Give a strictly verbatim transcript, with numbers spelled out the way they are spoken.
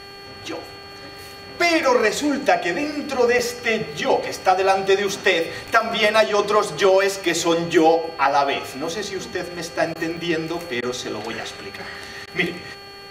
Yo. Pero resulta que dentro de este yo que está delante de usted, también hay otros yoes que son yo a la vez. No sé si usted me está entendiendo, pero se lo voy a explicar. Mire,